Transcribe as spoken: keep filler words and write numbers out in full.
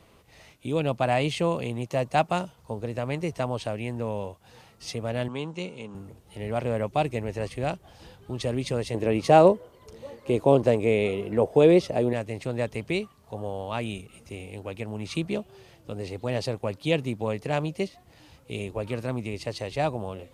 Y bueno, para ello, en esta etapa, concretamente, estamos abriendo semanalmente en, en el barrio de Aeroparque, en nuestra ciudad, un servicio descentralizado que consta en que los jueves hay una atención de A T P, como hay este, en cualquier municipio, donde se pueden hacer cualquier tipo de trámites, eh, cualquier trámite que se hace allá, como